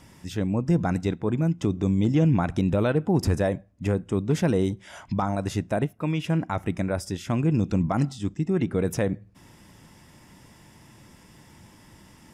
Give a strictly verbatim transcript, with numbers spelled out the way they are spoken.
দেশের মধ্যে বাণিজ্যের পরিমাণ চোদ্দো মিলিয়ন মার্কিন ডলারে পৌঁছে যায়। দু হাজার চোদ্দো সালে বাংলাদেশের তারিফ কমিশন আফ্রিকান রাষ্ট্রের সঙ্গে নতুন বাণিজ্য চুক্তি তৈরি করেছে।